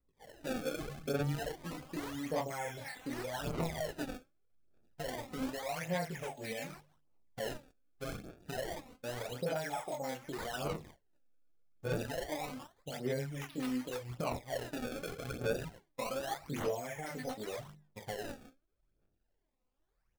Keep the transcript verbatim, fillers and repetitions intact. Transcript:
เป็นประมาณสี่ร้อยห้าสี่ร้อยห้าสิบหกเหรียญผมจะได้รับประมาณสี่ร้อยสองเดือนมีปีเป็นสองสี่ร้อยห้าสิบหกเหรียญ